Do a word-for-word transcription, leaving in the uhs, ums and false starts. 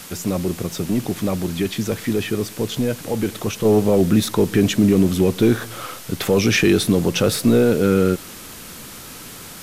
Jest nabór pracowników, nabór dzieci za chwilę się rozpocznie. Obiekt kosztował blisko pięć milionów złotych. Tworzy się, jest nowoczesny.